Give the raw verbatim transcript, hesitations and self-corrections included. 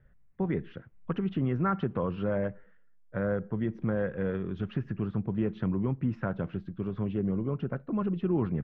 Powietrze. Oczywiście nie znaczy to, że e, powiedzmy, e, że wszyscy, którzy są powietrzem, lubią pisać, a wszyscy, którzy są ziemią, lubią czytać. To może być różnie.